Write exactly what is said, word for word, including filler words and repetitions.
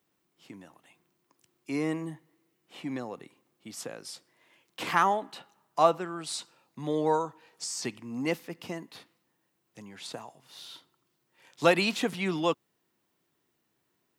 humility. In humility, he says, count others more significant than yourselves. Let each of you look